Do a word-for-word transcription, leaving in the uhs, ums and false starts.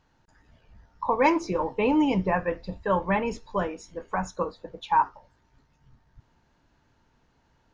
Correggio vainly endeavoured to fill Reni's place in the frescoes for the chapel.